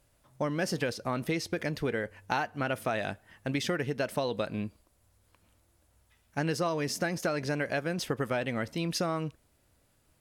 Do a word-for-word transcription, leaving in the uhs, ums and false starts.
Or message us on Facebook and Twitter at Matafaya, and be sure to hit that follow button. And as always, thanks to Alexander Evans for providing our theme song.